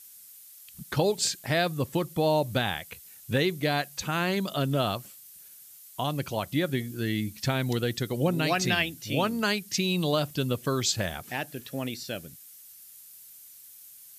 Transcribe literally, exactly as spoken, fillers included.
Colts have the football back. They've got time enough on the clock. Do you have the, the time where they took it? one nineteen. one nineteen. one nineteen left in the first half. At the twenty-seven.